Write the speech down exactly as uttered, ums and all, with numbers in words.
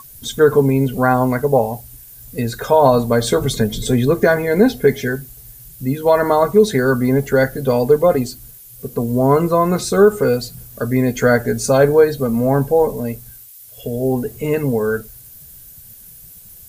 spherical means round like a ball, is caused by surface tension. So you look down here in this picture, these water molecules here are being attracted to all their buddies, but the ones on the surface are being attracted sideways, but more importantly, pulled inward